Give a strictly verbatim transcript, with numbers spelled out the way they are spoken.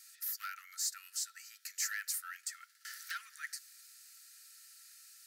flat on the stove so the heat can transfer into it. Now I'd like to...